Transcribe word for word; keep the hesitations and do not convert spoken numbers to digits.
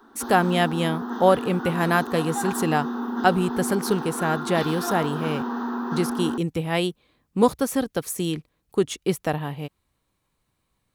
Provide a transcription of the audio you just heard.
کامیابیاں اور امتحانات کا یہ سلسلہ ابھی تسلسل کے ساتھ جاری و ساری ہے جس کی انتہائی مختصر تفصیل کچھ اس طرح ہے۔